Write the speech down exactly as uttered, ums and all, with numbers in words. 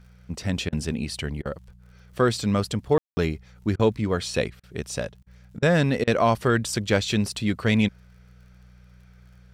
tensions in Eastern Europe. First and most importantly, we hope you are safe, it said. Then it offered suggestions to Ukrainian